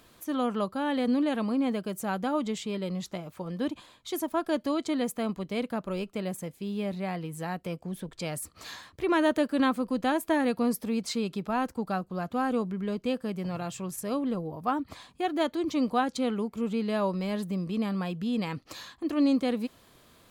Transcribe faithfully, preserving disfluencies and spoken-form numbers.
Celor locale nu le rămâne decât să adauge și ele niște fonduri și să facă tot ce le stă în puteri ca proiectele să fie realizate cu succes. Prima dată când a făcut asta, a reconstruit și echipat cu calculatoare o bibliotecă din orașul său, Leova, iar de atunci încoace lucrurile au mers din bine în mai bine. Într-un interviu